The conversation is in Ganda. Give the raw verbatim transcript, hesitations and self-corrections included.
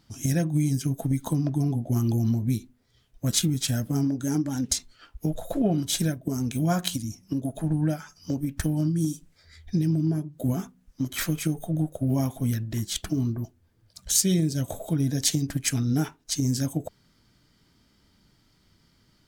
era guyinza okubika omugongo gwange omubi. Wakibe kyava amugamba nti okukuba omukira gwange waakiri ngukulula mu bitoomi ne mu maggwa mu kifo ky'okugukuwaako yadde ekitundu. Siyinza kukolera kintu kyonna kiyinza kuku